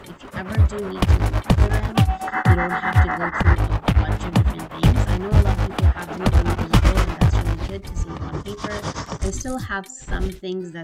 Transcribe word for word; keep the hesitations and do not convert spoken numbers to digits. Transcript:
if you ever do need to look for them, you don't have to go through a bunch of different things. I know a lot of people have them on paper, and that's really good to see them on paper. I still have some things that